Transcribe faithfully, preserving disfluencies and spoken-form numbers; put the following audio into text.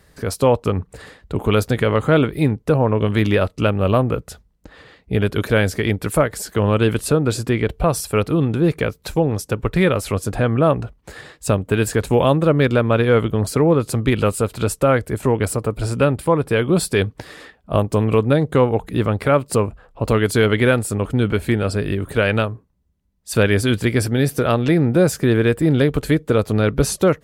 staten, då Kolesnikava själv inte har någon vilja att lämna landet. Enligt ukrainska Interfax ska hon ha rivit sönder sitt eget pass för att undvika att tvångsdeporteras från sitt hemland. Samtidigt ska två andra medlemmar i övergångsrådet som bildats efter det starkt ifrågasatta presidentvalet i augusti, Anton Rodnenkov och Ivan Kravtsov, har tagit sig över gränsen och nu befinner sig i Ukraina. Sveriges utrikesminister Ann Linde skriver i ett inlägg på Twitter att hon är bestört